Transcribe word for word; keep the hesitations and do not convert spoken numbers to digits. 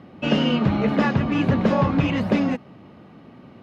It's not the reason for me to sing this.